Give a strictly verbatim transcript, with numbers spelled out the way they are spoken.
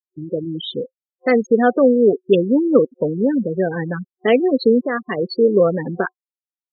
平的历史，但其他动物也拥有同样的热爱吗？来认识一下海狮罗南吧。